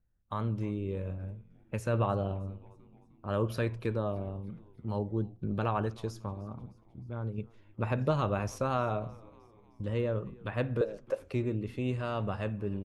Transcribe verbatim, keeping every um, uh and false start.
عندي آه، حساب على على ويب سايت كده موجود بلعب عليه تشيس مع، يعني بحبها بحسها اللي هي بحب التفكير اللي فيها، بحب